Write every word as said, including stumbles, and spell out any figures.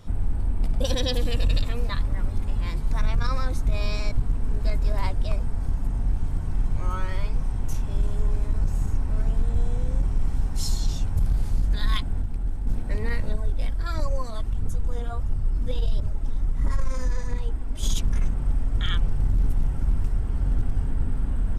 I'm not really bad, but I'm almost dead. I'm gonna do that again. One, two, three. Ah, I'm not really dead. Oh look, it's a little thing. Hi.